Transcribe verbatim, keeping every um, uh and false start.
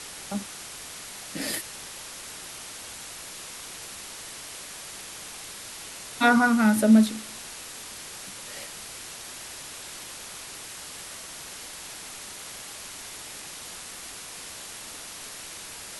हाँ हाँ हाँ, समझ।